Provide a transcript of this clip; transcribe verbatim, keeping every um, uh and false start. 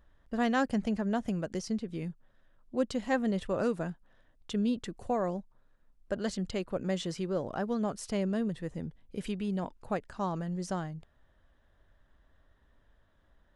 But I now can think of nothing but this interview. Would to heaven it were over! To meet to quarrel! But let him take what measures he will, I will not stay a moment with him, if he be not quite calm and resigned.